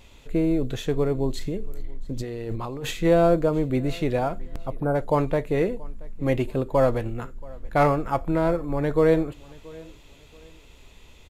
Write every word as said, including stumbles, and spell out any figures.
কে উদ্দেশ্য করে বলছি যে মালয়েশিয়াগামী বিদেশিরা আপনারা কন্টাকে মেডিকেল করাবেন না, কারণ আপনার মনে করেন